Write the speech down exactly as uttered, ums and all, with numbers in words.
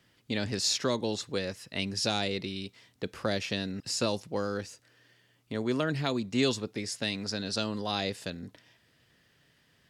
you know, his struggles with anxiety, depression, self-worth. You know, we learn how he deals with these things in his own life, and